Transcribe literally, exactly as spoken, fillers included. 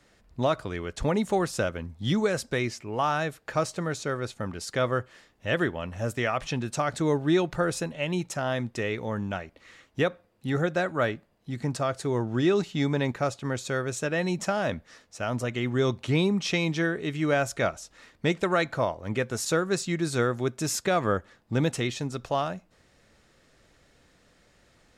Luckily, with twenty-four seven U S-based live customer service from Discover, everyone has the option to talk to a real person anytime, day or night. Yep, you heard that right. You can talk to a real human in customer service at any time. Sounds like a real game changer if you ask us. Make the right call and get the service you deserve with Discover. Limitations apply.